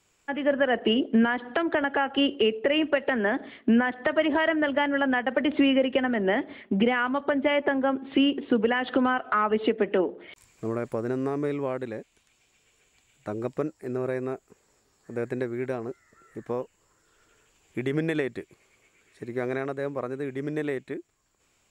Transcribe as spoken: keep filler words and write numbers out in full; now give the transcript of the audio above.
അധികൃതർ എത്തി നഷ്ടം കണക്കാക്കി എത്രയും പെട്ടെന്ന് നഷ്ടപരിഹാരം നൽകാനുള്ള നടപടി സ്വീകരിക്കണമെന്ന് ഗ്രാമപഞ്ചായത്ത് അംഗം സി സുഭിലാഷ് കുമാർ ആവശ്യപ്പെട്ടു. നമ്മുടെ പതിനൊന്നാം മൈൽ വാർഡിലെ തങ്കപ്പൻ എന്ന് പറയുന്ന അദ്ദേഹത്തിൻ്റെ വീടാണ് ഇപ്പോൾ ഇടിമിന്നലേറ്റ്, ശരിക്കും അങ്ങനെയാണ് അദ്ദേഹം പറഞ്ഞത്, ഇടിമിന്നലേറ്റ്